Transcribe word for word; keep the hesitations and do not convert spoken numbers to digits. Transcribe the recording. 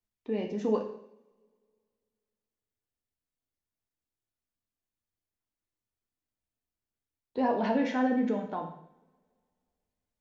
对，就是我对啊，我还会刷到那种导